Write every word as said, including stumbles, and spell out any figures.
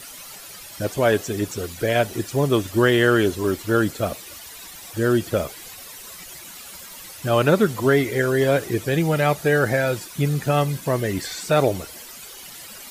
That's why it's a, it's a bad, it's one of those gray areas where it's very tough, very tough. Now, another gray area, if anyone out there has income from a settlement,